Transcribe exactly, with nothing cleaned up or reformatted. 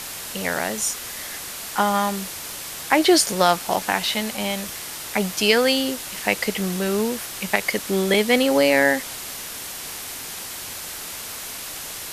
eras. Um, I just love fall fashion, and ideally, if I could move, if I could live anywhere,